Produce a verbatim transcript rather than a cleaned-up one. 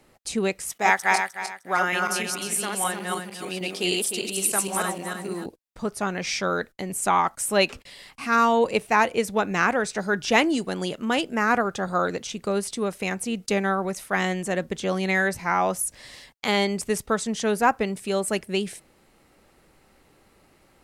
to expect Ryan to be someone who communicates, to be someone who puts on a shirt and socks. Like, how, if that is what matters to her genuinely, it might matter to her that she goes to a fancy dinner with friends at a bajillionaire's house and this person shows up and feels like they